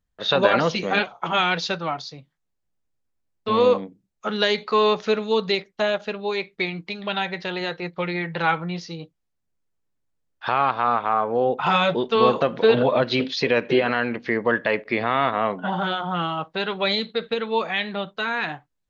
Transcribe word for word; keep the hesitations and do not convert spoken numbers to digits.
अरशद है ना वारसी उसमें? अ- हाँ, अरशद वारसी। हम्म। तो लाइक फिर वो देखता है, फिर वो एक पेंटिंग बना के चली जाती है थोड़ी डरावनी सी। हाँ हाँ हाँ, वो हाँ वो तो वो मतलब फिर, वो अजीब सी रहती है, अनडिफिनेबल टाइप की। हाँ हाँ। हाँ हाँ, फिर वहीं पे फिर वो एंड होता है।